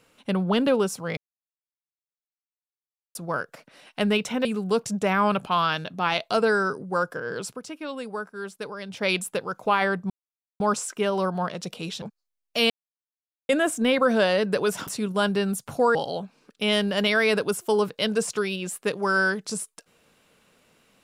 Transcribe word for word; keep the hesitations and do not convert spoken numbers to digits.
and windowless rooms work, and they tend to be looked down upon by other workers, particularly workers that were in trades that required more skill or more education. And in this neighborhood that was to London's Port, in an area that was full of industries that were just